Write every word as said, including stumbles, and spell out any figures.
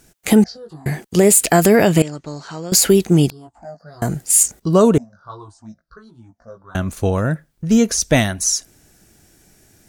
Computer, list other available Holosuite media programs. Loading Holosuite preview program for The Expanse.